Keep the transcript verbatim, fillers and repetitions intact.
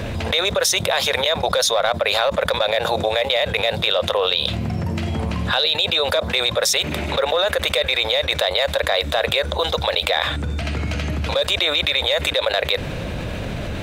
Dewi Persik akhirnya buka suara perihal perkembangan hubungannya dengan pilot Ruli. Hal ini diungkap Dewi Persik bermula ketika dirinya ditanya terkait target untuk menikah. Bagi Dewi, dirinya tidak menarget